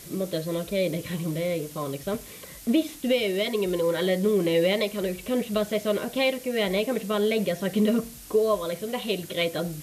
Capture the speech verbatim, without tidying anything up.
måtte sånn, ok, det kan jo det jeg er faen, liksom. Hvis du er uenig med noen, eller noen er uenig, kan du, kan du ikke bare si sånn, ok, dere er uenige, kan du ikke bare legge saken til å gå over, liksom. Det er helt greit at